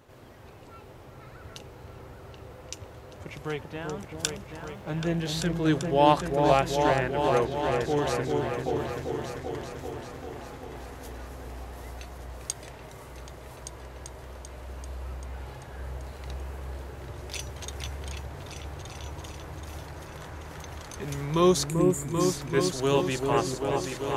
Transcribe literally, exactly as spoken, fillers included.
Put your brake down, break down, break down. And then just and simply then walk the last strand of rope, of course, and move forward. In most, most, most, this will be possible.